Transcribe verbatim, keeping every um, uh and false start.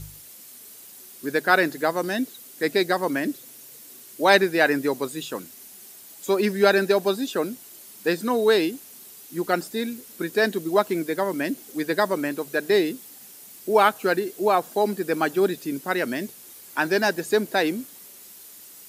with the current government, K K government, while they are in the opposition. So if you are in the opposition, there is no way you can still pretend to be working the government with the government of the day who actually who have formed the majority in parliament, and then at the same time